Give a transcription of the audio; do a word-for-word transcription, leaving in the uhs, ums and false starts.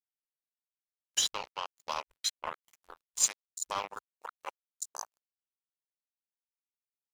Some uh, flowers are for single flower or double flower.